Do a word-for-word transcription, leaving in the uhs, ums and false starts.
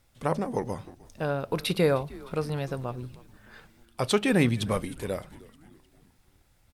Správná volba. Uh, určitě jo, hrozně mě to baví. A co tě nejvíc baví teda?